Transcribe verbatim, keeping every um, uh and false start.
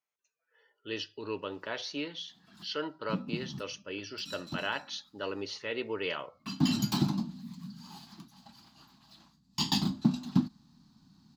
Les urobangàcies són pròpies dels països temperats de l'hemisferi boreal.